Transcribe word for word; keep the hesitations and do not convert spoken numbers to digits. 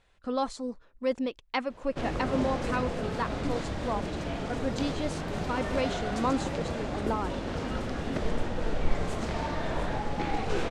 Colossal, rhythmic, ever quicker, ever more powerful, that pulse throbbed, a prodigious vibration monstrously alive.